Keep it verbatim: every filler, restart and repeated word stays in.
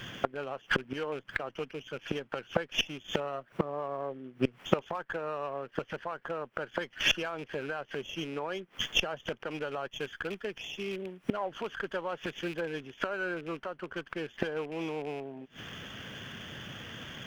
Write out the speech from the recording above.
de la studio ca totul să fie perfect și să, să, facă, să se facă perfect și ea înțeleasă și noi ce așteptăm de la acest cântec și au fost câteva sesiuni de înregistrare, rezultatul cred că este unul